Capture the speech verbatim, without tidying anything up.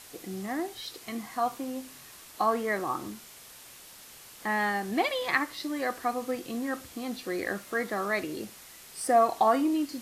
nourished and healthy all year long. Uh, many actually are probably in your pantry or fridge already. So all you need to